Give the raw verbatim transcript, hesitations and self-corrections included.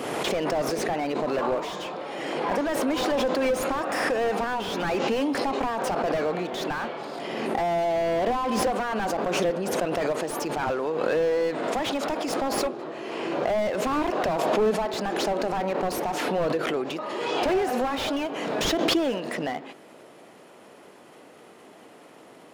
Święto Odzyskania Niepodległości. Natomiast myślę, że tu jest tak ważna i piękna praca pedagogiczna, e, realizowana za pośrednictwem tego festiwalu. E, właśnie w taki sposób e, warto wpływać na kształtowanie postaw młodych ludzi. To jest właśnie przepiękne.